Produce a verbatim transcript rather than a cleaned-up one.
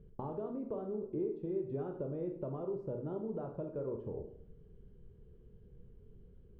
આગામી પાનું એ છે જ્યાં તમે તમારું સરનામું દાખલ કરો છો.